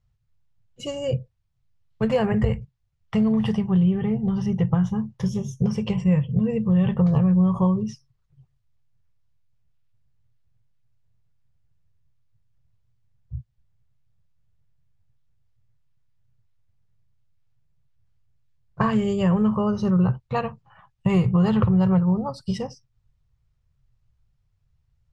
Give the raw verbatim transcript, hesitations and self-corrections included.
Sí, sí, sí. Últimamente tengo mucho tiempo libre, no sé si te pasa, entonces no sé qué hacer. No sé si podría recomendarme algunos hobbies. Ah, ya, ya, ya, unos juegos de celular, claro. Eh, ¿podrías recomendarme algunos, quizás?